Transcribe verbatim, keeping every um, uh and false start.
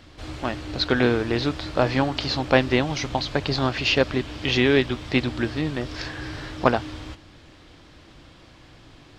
Ouais, parce que le, les autres avions qui sont pas M D onze, je pense pas qu'ils ont un fichier appelé G E et P W, mais voilà.